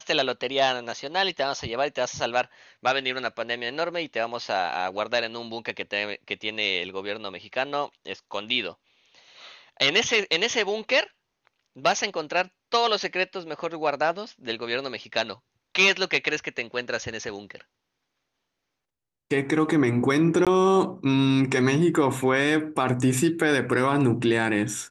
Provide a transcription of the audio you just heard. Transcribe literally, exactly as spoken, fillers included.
la lotería nacional y te vamos a llevar y te vas a salvar. Va a venir una pandemia enorme y te vamos a, a guardar en un búnker que, te, que tiene el gobierno mexicano escondido. En ese, en ese búnker vas a encontrar todos los secretos mejor guardados del gobierno mexicano. ¿Qué es lo que crees que te encuentras en ese búnker? ¿Qué creo que me encuentro? Mm, que México fue partícipe de pruebas nucleares.